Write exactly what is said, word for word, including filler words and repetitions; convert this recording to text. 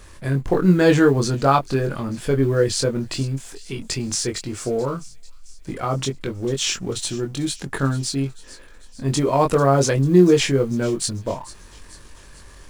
An important measure was adopted on February seventeenth, eighteen sixty-four, the object of which was to reduce the currency and to authorize a new issue of notes and bonds.